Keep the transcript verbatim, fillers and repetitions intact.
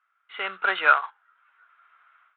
Sempre jo.